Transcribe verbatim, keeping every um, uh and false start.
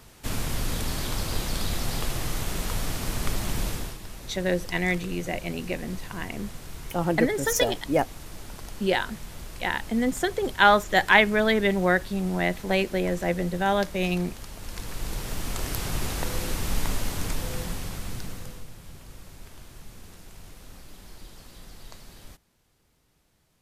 Each of those energies at any given time. one hundred percent. And then something, yep. Yeah. Yeah. And then something else that I've really been working with lately as I've been developing